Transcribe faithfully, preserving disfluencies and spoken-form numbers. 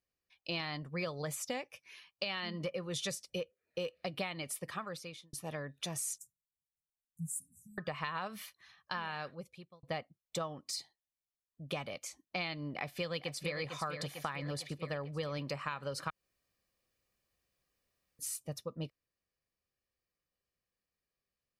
and realistic. And it was just, it, it again, it's the conversations that are just hard to have uh, with people that don't get it. And I feel like it's very like it's hard very, to like find very, those people very, that are willing very, to have those conversations. That's what makes